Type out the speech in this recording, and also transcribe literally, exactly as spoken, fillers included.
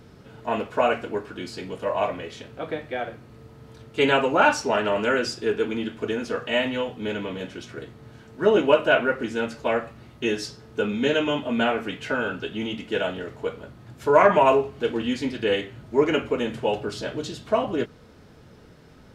on the product that we're producing with our automation. Okay, got it. Okay, now the last line on there is uh, that we need to put in is our annual minimum interest rate. Really what that represents, Clark, is the minimum amount of return that you need to get on your equipment. For our model that we're using today, we're going to put in twelve percent, which is probably a